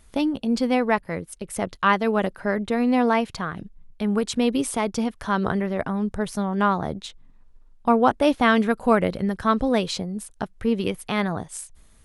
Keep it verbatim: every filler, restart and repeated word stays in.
thing into their records except either what occurred during their lifetime, and which may be said to have come under their own personal knowledge, or what they found recorded in the compilations of previous annalists.